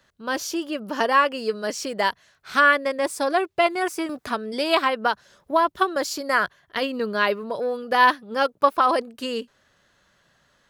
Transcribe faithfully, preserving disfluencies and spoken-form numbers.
ꯃꯁꯤꯒꯤ ꯚꯔꯥꯒꯤ ꯌꯨꯝ ꯑꯁꯤꯗ ꯍꯥꯟꯅꯅ ꯁꯣꯂꯔ ꯄꯦꯅꯦꯜꯁꯤꯡ ꯊꯝꯂꯦ ꯍꯥꯏꯕ ꯋꯥꯐꯝ ꯑꯁꯤꯅ ꯑꯩ ꯅꯨꯡꯉꯥꯏꯕ ꯃꯑꯣꯡꯗ ꯉꯛꯄ ꯐꯥꯎꯍꯟꯈꯤ ꯫